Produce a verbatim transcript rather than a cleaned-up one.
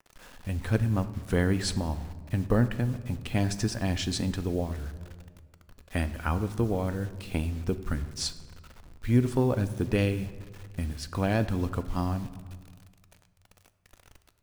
and cut him up very small, and burnt him, and cast his ashes into the water. And out of the water came the prince, beautiful as the day, and as glad to look upon